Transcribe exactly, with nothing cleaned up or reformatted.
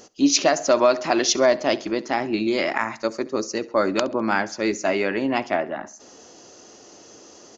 هیچکس تا به حال تلاشی برای ترکیب تحلیلی اهداف توسعه پایدار با مرزهای سیاره‌ای نکرده است.